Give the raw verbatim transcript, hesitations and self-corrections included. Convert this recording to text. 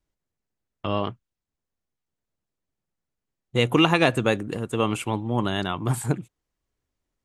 اه، هي كل حاجة هتبقى جد... هتبقى مش مضمونة يعني عامة.